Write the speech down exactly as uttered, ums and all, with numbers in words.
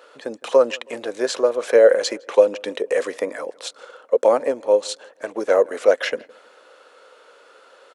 and plunged into this love affair as he plunged into everything else, upon impulse and without reflection.